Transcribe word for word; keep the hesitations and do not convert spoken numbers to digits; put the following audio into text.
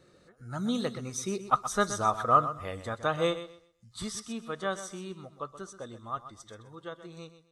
नमी लगने से अक्सर जाफरान फैल जाता है, जिसकी वजह से मुकद्दस कलिमात डिस्टर्ब हो जाते हैं।